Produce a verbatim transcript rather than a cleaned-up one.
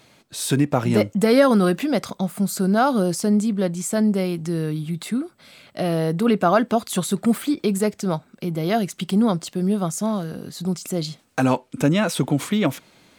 Ce n'est pas rien. D'ailleurs, on aurait pu mettre en fond sonore euh, Sunday Bloody Sunday de U deux, euh, dont les paroles portent sur ce conflit exactement. Et d'ailleurs, expliquez-nous un petit peu mieux, Vincent, euh, ce dont il s'agit. Alors, Tania, ce conflit, en fait,